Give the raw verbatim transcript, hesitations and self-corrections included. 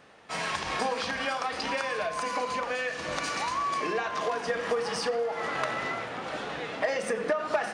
Pour Julien Raquinel, c'est confirmé. La troisième position. Et c'est top passe.